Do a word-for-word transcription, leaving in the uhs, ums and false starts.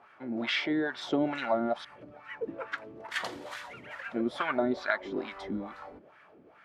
We shared so many laughs. It was so nice, actually, to